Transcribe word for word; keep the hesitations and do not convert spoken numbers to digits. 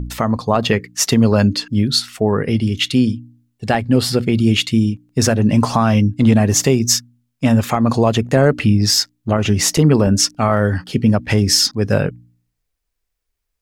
pharmacologic stimulant use for A D H D. The diagnosis of A D H D is at an incline in the United States, and the pharmacologic therapies, largely stimulants, are keeping up pace with it.